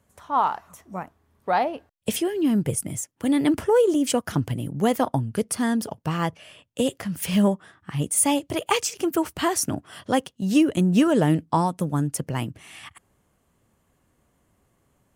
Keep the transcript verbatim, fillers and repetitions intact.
taught. Right. Right? If you own your own business, when an employee leaves your company, whether on good terms or bad, it can feel, I hate to say it, but it actually can feel personal. Like you and you alone are the one to blame.